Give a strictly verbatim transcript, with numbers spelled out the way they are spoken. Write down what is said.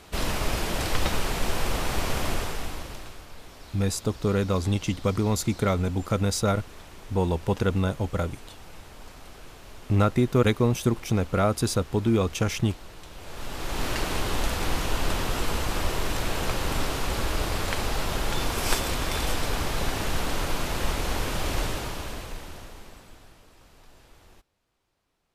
Mesto, ktoré dal zničiť babylonský kráľ Nebukadnesar, bolo potrebné opraviť. Na tieto rekonštrukčné práce sa podujal čašník